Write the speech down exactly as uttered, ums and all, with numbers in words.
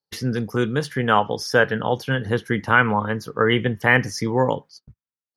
Include mystery novels set in alternate history timelines or even fantasy worlds.